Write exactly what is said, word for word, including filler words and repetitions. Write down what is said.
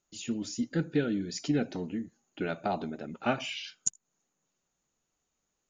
Une proposition aussi impérieuse qu'inattendue, de la part de Madame H.